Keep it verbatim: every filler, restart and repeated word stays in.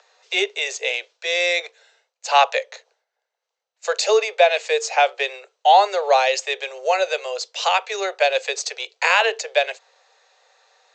It is a big topic. Fertility benefits have been on the rise. They've been one of the most popular benefits to be added to benefits.